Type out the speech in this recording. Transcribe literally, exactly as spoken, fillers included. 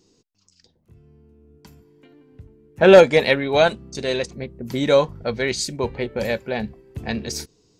Hello again everyone. Today let's make the Beetle, a very simple paper airplane, and it's